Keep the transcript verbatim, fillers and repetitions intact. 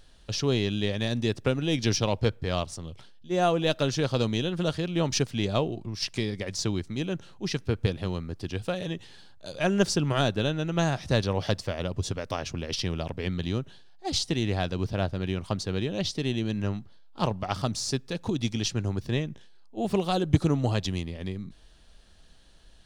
شوي اللي يعني أندية بريمير ليج جو شراو بيبي أرسنال لياو اللي أقل شوي خذوا ميلان في الأخير اليوم شوف لياو وش قاعد يسوي في ميلان وشوف بيبي الحين وين متجه فيعني على نفس المعادلة أنا ما أحتاج أروح أدفع على أبو سبعة عشر ولا عشرين ولا أربعين مليون أشتري لي هذا أبو ثلاثة مليون خمسة مليون أشتري لي منهم أربعة خمسة ستة كود يقلش منهم اثنين وفي الغالب بيكونوا مهاجمين يعني